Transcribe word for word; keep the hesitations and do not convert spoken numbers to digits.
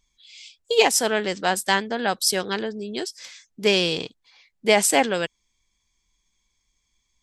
Y ya solo les vas dando la opción a los niños de, de hacerlo, ¿verdad?